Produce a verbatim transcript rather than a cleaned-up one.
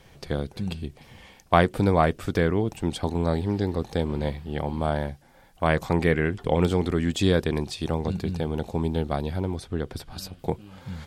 돼요. 특히 음. 와이프는 와이프대로 좀 적응하기 힘든 것 때문에 이 엄마와의 관계를 어느 정도로 유지해야 되는지 이런 것들 음. 때문에 고민을 많이 하는 모습을 옆에서 봤었고 음.